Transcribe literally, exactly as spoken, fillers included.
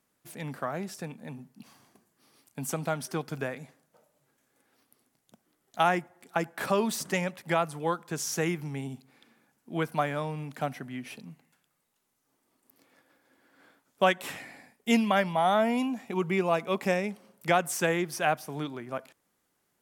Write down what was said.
in Christ and, and, and sometimes still today. I, I co-stamped God's work to save me with my own contribution. Like, in my mind, it would be like, okay, God saves, absolutely. Like,